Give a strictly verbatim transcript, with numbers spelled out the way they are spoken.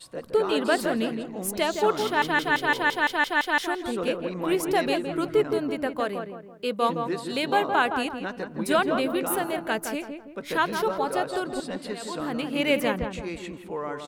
উক্ত নির্বাচনে স্ট্যাফোর্ডশায়ার থেকে ক্রিস্টাবেল প্রতিদ্বন্দ্বিতা করেন এবং লেবার পার্টির জন ডেভিডসনের কাছে সাতশো পঁচাত্তর ভোটে হেরে যান।